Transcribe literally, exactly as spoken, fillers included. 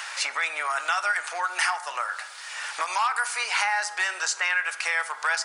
She bring you another important health alert. Mammography has been the standard of care for breast